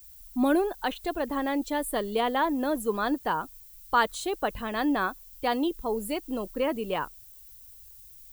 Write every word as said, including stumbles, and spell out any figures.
म्हणून अष्टप्रधानांच्या सल्ल्याला न जुमानता पाचशे पठाणांना त्यांनी फौजेत नोकऱ्या दिल्या.